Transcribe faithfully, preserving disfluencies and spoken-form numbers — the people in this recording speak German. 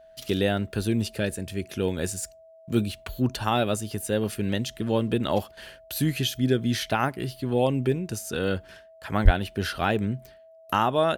gelernt, Persönlichkeitsentwicklung. Es ist wirklich brutal, was ich jetzt selber für ein Mensch geworden bin. Auch psychisch wieder, wie stark ich geworden bin. Das äh, kann man gar nicht beschreiben. Aber